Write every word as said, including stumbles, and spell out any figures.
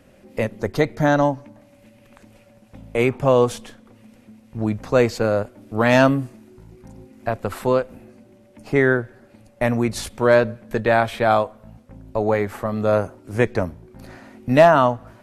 At the kick panel, A post, we'd place a ram at the foot here, and we'd spread the dash out away from the victim. Now,